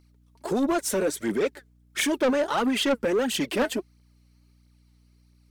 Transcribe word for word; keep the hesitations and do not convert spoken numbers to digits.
ખૂબ જ સરસ વિવેક. શું તમે આ વિશે પહેલા શીખ્યા છો?